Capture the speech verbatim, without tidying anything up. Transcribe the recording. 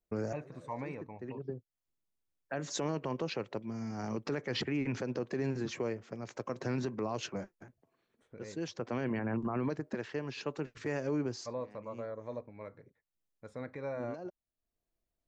ألف وتسعمية وتمنتاشر. ألف وتسعمية وتمنتاشر. طب ما قلت لك عشرين، فانت قلت لي انزل شويه، فانا افتكرت هننزل بالعشرة يعني. بس ماشي. قشطه تمام، يعني المعلومات التاريخيه مش شاطر فيها قوي، بس خلاص هبقى يعني. اغيرها لك المره الجايه. بس انا كده لا لا.